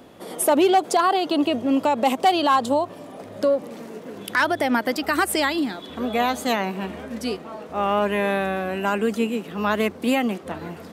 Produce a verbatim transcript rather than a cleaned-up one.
सभी लोग चाह रहे हैं कि उनके उनका बेहतर इलाज हो। तो आप बताएं माता जी, कहाँ से आई हैं आप? हम गया से आए हैं जी। और लालू जी हमारे प्रिय नेता हैं।